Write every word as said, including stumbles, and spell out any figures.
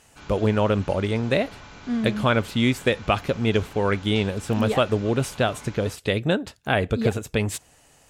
but we're not embodying that. Mm. It kind of, to use that bucket metaphor again, it's almost yep. like the water starts to go stagnant, eh? Because yep. it's been